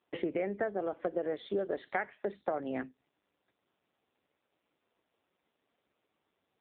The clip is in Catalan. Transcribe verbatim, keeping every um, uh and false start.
presidenta de la Federació d'Escacs d'Estònia.